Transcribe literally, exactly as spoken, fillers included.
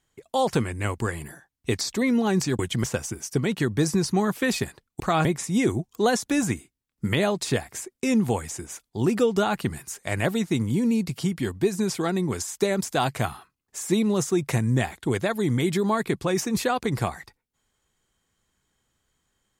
The ultimate no-brainer. It streamlines your processes to make your business more efficient. Pro makes you less busy. Mail checks, invoices, legal documents, and everything you need to keep your business running with Stamps dot com. Seamlessly connect with every major marketplace and shopping cart.